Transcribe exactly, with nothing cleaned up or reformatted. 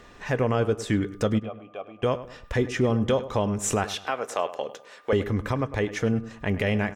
head on over to w w w dot patreon dot com slash avatarpod, where you can become a patron and gain access